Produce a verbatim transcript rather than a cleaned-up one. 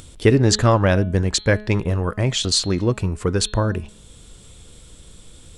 Kit and his comrade had been expecting and were anxiously looking for this party.